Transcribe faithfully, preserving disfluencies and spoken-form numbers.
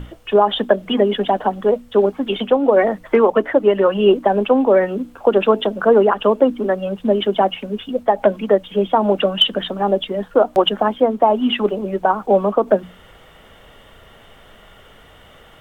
主要是本地的艺术家团队。就我自己是中国人，所以我会特别留意咱们中国人或者说整个有亚洲背景的年轻的艺术家群体在本地的这些项目中是个什么样的角色。我就发现在艺术领域吧，我们和本